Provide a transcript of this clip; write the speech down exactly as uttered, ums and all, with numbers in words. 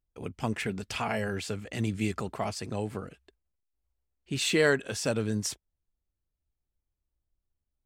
that would puncture the tires of any vehicle crossing over it. He shared a set of inspiring